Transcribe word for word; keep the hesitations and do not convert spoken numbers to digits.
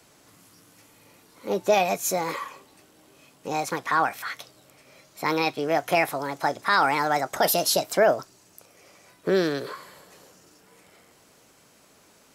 Right there, that's, uh, yeah, that's my power, fuck. So I'm gonna have to be real careful when I plug the power in, otherwise I'll push that shit through. Hmm.